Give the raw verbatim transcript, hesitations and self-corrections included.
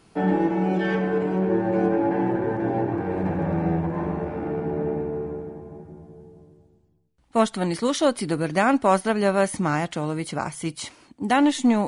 Poštovani slušalci, dobar dan, pozdravlja vas Maja Čolović-Vasić. Današnju